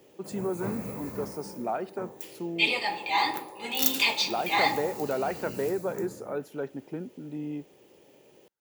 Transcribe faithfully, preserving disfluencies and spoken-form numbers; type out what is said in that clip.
nachvollziehbar sind und dass das leichter zu leichter oder leichter wählbar ist als vielleicht eine Clinton, die